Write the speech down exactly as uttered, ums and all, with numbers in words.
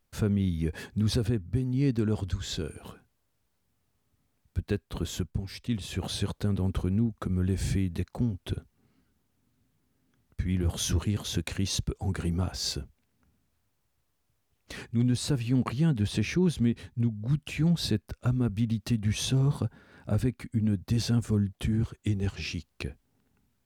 famille nous avait baignés de leur douceur. Peut-être se penche-t-il sur certains d'entre nous comme l'effet des contes. Puis leur sourire se crispe en grimaces. Nous ne savions rien de ces choses, mais nous goûtions cette amabilité du sort avec une désinvolture énergique.